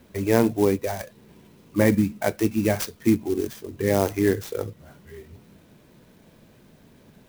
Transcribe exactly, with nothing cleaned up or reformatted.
a young boy got maybe I think he got some people that's from down here, so